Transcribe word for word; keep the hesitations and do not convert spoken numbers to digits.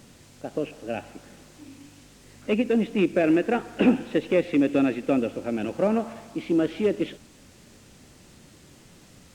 καθώς γράφει. Έχει τονιστεί υπέρμετρα, σε σχέση με το αναζητώντας το χαμένο χρόνο, η σημασία της